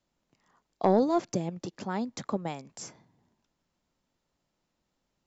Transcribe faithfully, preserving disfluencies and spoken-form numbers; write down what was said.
All of them declined to comment.